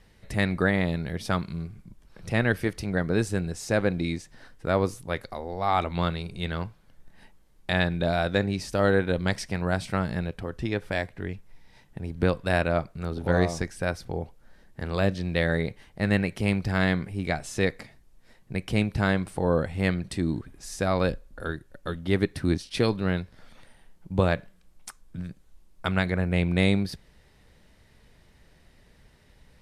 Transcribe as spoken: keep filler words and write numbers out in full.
ten grand or something, ten or fifteen grand, but this is in the seventies. So that was like a lot of money, you know. And uh, then he started a Mexican restaurant and a tortilla factory, and he built that up, and it was wow. very successful and legendary. And then it came time, he got sick, and it came time for him to sell it or, or give it to his children. But I'm not going to name names.